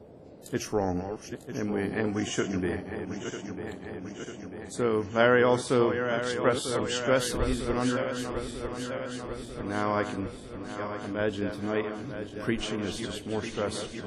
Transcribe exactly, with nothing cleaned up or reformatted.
It's wrong, and we and we shouldn't be. So Larry also expressed some stress that he's been under, and now I can imagine tonight preaching is just more stress.